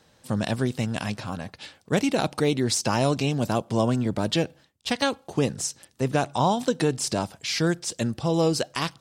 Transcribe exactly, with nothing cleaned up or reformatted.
from everything iconic. Ready to upgrade your style game without blowing your budget? Check out Quince. They've got all the good stuff, shirts and polos, active